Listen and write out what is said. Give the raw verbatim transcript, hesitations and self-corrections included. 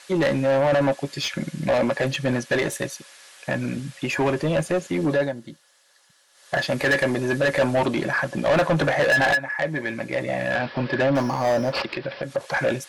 لان وانا ما كنتش ما كانش بالنسبه لي اساسي، كان في شغل تاني اساسي وده جنبي، عشان كده كان بالنسبه لي كان مرضي الى حد ما. وانا كنت بحب انا انا حابب المجال، يعني انا كنت دايما مع نفسي كده بحب افتح لي